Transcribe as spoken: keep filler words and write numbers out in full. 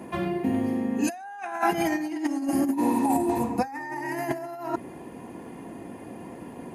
Loving you.